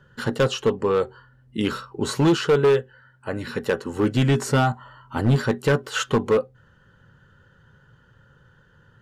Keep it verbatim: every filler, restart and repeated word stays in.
хотят, чтобы их услышали, они хотят выделиться, они хотят, чтобы